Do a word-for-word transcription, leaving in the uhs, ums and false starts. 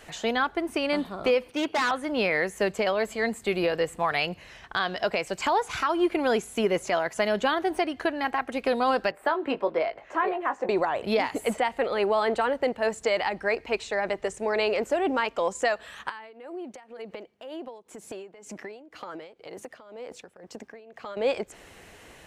Actually not been seen in uh-huh. fifty thousand years. So Taylor's here in studio this morning. Um, okay, so tell us how you can really see this, Taylor, because I know Jonathan said he couldn't at that particular moment, but some people did. Timing yeah. has to be right. Yes. Definitely. Well, and Jonathan posted a great picture of it this morning, and so did Michael. So I know we've definitely been able to see this green comet. It is a comet. It's referred to the green comet. It's